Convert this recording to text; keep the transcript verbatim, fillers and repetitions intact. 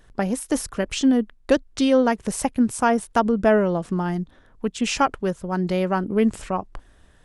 By his description, a good deal like the second-sized double barrel of mine, which you shot with one day round Winthrop.